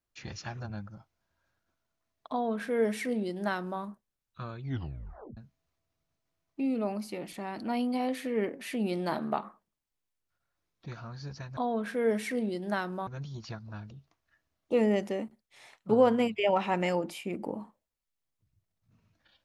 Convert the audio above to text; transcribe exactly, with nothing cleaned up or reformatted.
雪山的那个，哦，是是云南吗？呃，玉龙。玉龙雪山，那应该是是云南吧？对，好像是在那哦，是是云南吗？那个丽江那里。对对对，不过那嗯，边我还没有去过。